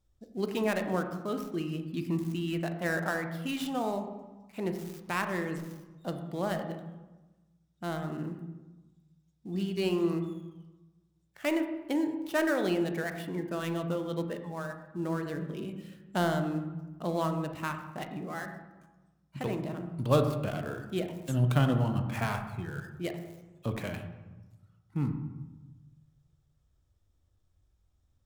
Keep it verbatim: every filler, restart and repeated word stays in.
Looking at it more closely, you can see that there are occasional kind of spatters of blood um, leading kind of in generally in the direction you're going, although a little bit more northerly um, along the path that you are heading down. Blood spatter? Yes. And I'm kind of on a path here. Yes. Okay. Hmm.